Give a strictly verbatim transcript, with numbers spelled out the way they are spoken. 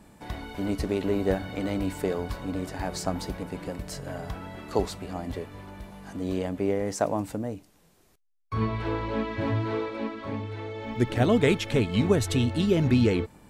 You need to be a leader in any field. You need to have some significant uh, course behind you. And the E M B A is that one for me. The Kellogg H K U S T E M B A